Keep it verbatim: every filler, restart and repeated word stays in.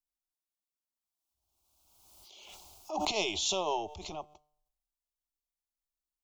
Okay, so picking up